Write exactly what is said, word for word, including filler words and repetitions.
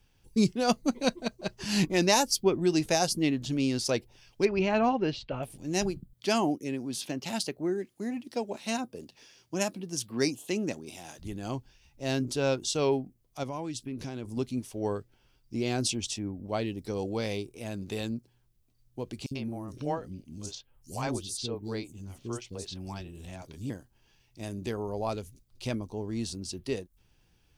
you know? And that's what really fascinated to me is like, wait, we had all this stuff and then we don't. And it was fantastic. Where, where did it go? What happened? What happened to this great thing that we had, you know? And uh, so I've always been kind of looking for the answers to why did it go away? And then what became more important was why was it so great in the first place and why did it happen here? And there were a lot of chemical reasons it did.